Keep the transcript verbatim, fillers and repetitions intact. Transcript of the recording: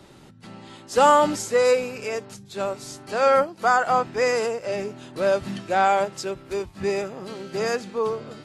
Some say it's just a part of it. We've got to fulfill this book.